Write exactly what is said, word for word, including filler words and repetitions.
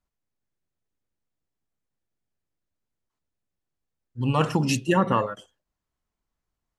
Bunlar çok ciddi hatalar.